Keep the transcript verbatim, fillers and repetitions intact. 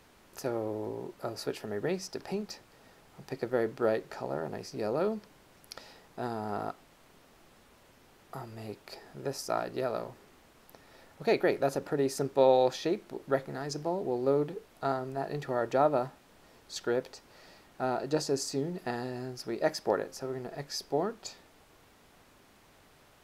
So I'll switch from erase to paint. I'll pick a very bright color, a nice yellow. Uh, I'll make this side yellow. Okay, great. That's a pretty simple shape, recognizable. We'll load um, that into our Java script uh, just as soon as we export it. So we're going to export